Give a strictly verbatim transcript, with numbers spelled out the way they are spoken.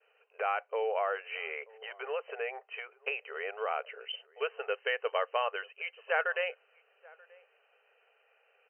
dot org. You've been listening to Adrian Rogers. Listen to Faith of Our Fathers each Saturday